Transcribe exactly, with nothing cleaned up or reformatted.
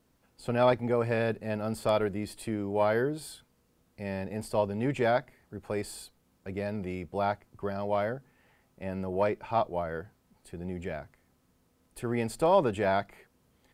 So now I can go ahead and unsolder these two wires and install the new jack, replace again the black ground wire and the white hot wire to the new jack. To reinstall the jack,